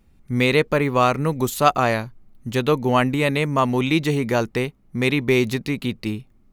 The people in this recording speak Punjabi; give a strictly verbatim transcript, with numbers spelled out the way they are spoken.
ਮੇਰੇ ਪਰਿਵਾਰ ਨੂੰ ਗੁੱਸਾ ਆਇਆ ਜਦੋਂ ਗੁਆਂਢੀਆਂ ਨੇ ਮਾਮੂਲੀ ਜਿਹੀ ਗੱਲ 'ਤੇ ਮੇਰੀ ਬੇਇੱਜ਼ਤੀ ਕੀਤੀ।